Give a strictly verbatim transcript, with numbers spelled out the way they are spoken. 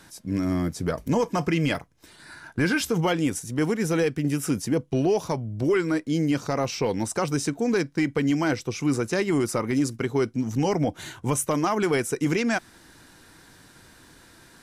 тебя. Ну вот, например, лежишь ты в больнице, тебе вырезали аппендицит, тебе плохо, больно и нехорошо. Но с каждой секундой ты понимаешь, что швы затягиваются, организм приходит в норму, восстанавливается, и время...